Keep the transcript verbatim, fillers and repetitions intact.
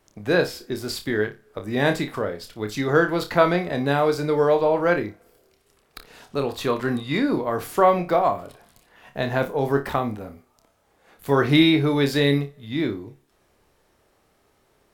This is the spirit of the Antichrist, which you heard was coming and now is in the world already. Little children, you are from God and have overcome them. For he who is in you